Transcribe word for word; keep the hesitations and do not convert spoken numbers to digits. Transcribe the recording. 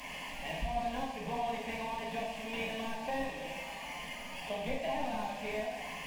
And for enough to go, anything on it just for me and my family. So get that out here.